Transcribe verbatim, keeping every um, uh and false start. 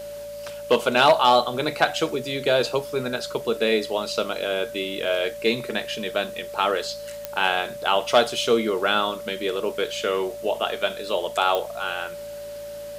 But for now, I'll, I'm going to catch up with you guys hopefully in the next couple of days once I'm at uh, the uh, Game Connection event in Paris. And I'll try to show you around, maybe a little bit show what that event is all about, and